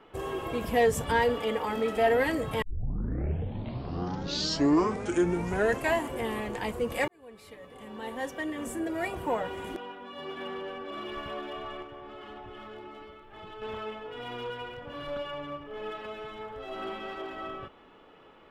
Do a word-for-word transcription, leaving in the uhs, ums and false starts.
because I'm an Army veteran and served in America, and I think everyone should. And my husband is in the Marine Corps.